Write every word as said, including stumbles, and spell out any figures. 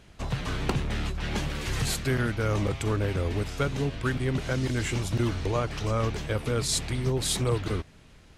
Stare down the tornado with Federal Premium Ammunition's new Black Cloud F S Steel Snow Goose.